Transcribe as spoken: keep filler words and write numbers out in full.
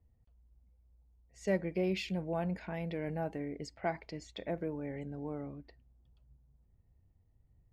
Segregation of one kind or another is practiced everywhere in the world.